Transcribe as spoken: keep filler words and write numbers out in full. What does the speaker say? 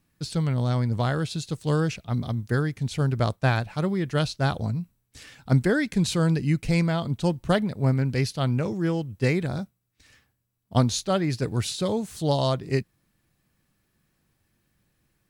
system and allowing the viruses to flourish. I'm, I'm very concerned about that. How do we address that one? I'm very concerned that you came out and told pregnant women based on no real data on studies that were so flawed, it